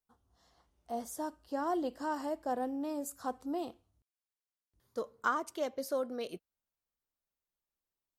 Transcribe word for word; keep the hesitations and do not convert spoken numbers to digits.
ایسا کیا لکھا ہے کرن نے اس خط میں؟ تو آج کے ایپیسوڈ میں